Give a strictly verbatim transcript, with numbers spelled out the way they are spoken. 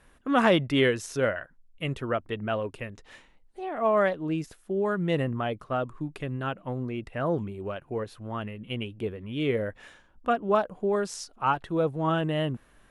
"My dear sir," interrupted Mellowkent, "there are at least four men in my club who can not only tell me what horse won in any given year, but what horse ought to have won and